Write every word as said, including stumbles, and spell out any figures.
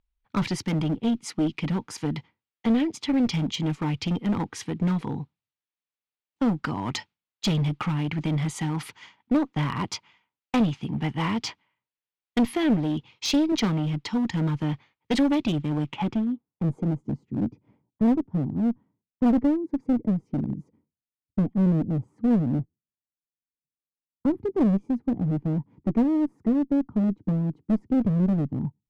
after spending Eights Week at Oxford, announced her intention of writing an Oxford novel. "Oh God," Jane had cried within herself, "not that. Anything but that." And firmly, she and Johnny had told her mother that already they were Keddy and Sinister Street, and the Pearl, and the Girls of Saint Ursula's, by Annie S. Swan. After the races were over, the girls scurried their college barge briskly down the river,